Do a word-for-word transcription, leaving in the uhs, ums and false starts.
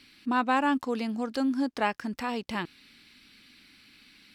माबार आंखौ लेंहरदों होत्रा खोन्था हैथां.